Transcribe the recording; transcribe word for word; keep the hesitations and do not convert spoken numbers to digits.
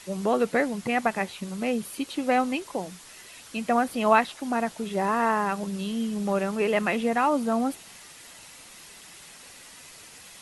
Um bolo, eu pergunto, tem abacaxi no meio? Se tiver, eu nem como. Então, assim, eu acho que o maracujá, o ninho, o morango, ele é mais geralzão, assim.